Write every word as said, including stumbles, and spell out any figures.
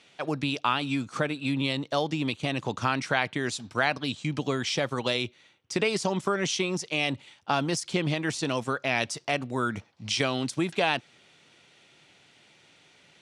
That would be I U Credit Union, L D Mechanical Contractors, Bradley Hubler Chevrolet, Today's Home Furnishings, and uh, Miss Kim Henderson over at Edward Jones. We've got